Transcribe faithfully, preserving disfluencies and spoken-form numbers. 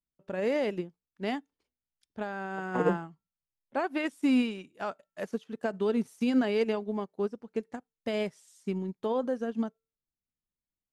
para ele, né? Para para ver se a- essa explicadora ensina ele alguma coisa, porque ele está péssimo em todas as matérias.